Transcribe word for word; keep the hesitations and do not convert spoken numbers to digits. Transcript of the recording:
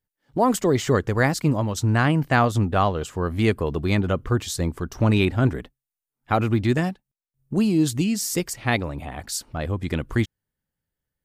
Long story short, they were asking almost nine thousand dollars for a vehicle that we ended up purchasing for twenty-eight hundred dollars. How did we do that? We used these six haggling hacks. I hope you can appreciate